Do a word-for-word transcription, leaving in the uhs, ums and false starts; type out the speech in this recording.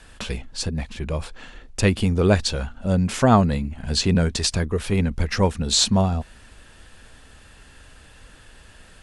said Nekhludoff, taking the letter and frowning as he noticed Agrafena Petrovna's smile.